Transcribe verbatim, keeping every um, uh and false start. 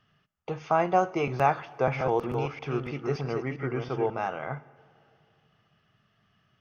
To find out the exact threshold, we need to repeat this in a reproducible manner.